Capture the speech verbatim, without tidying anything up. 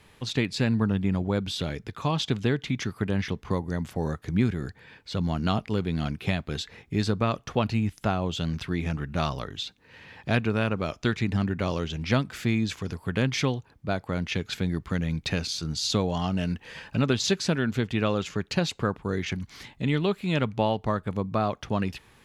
State San Bernardino website, the cost of their teacher credential program for a commuter, someone not living on campus, is about twenty thousand three hundred dollars. Add to that about thirteen hundred dollars in junk fees for the credential, background checks, fingerprinting, tests, and so on, and another six hundred fifty dollars for test preparation, and you're looking at a ballpark of about twenty-three